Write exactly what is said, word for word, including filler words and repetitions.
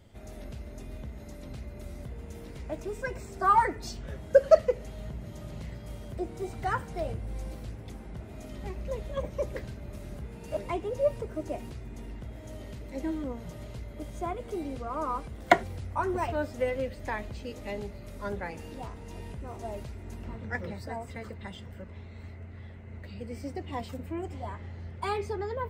It tastes like starch. It's disgusting. I think you have to cook it. I don't know. It said it can be raw. On rice. It smells very starchy and on rice. Yeah, not like passion okay, fruit. Okay, so let's try the passion fruit. Okay, this is the passion fruit. Yeah. And some of them have